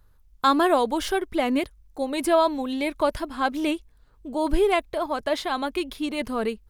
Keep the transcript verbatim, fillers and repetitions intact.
আমার অবসর প্ল্যানের কমে যাওয়া মূল্যের কথা ভাবলেই গভীর একটা হতাশা আমাকে ঘিরে ধরে।